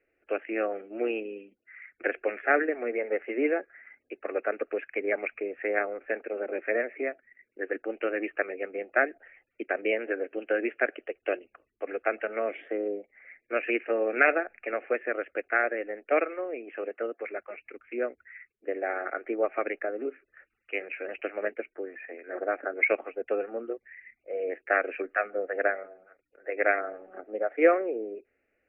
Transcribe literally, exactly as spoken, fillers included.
actuación muy responsable, muy bien decidida, y por lo tanto pues queríamos que sea un centro de referencia desde el punto de vista medioambiental y también desde el punto de vista arquitectónico. Por lo tanto no se no se hizo nada que no fuese respetar el entorno y sobre todo pues la construcción de la antigua fábrica de luz, que en, en estos momentos pues eh, la verdad a los ojos de todo el mundo eh, está resultando de gran de gran admiración y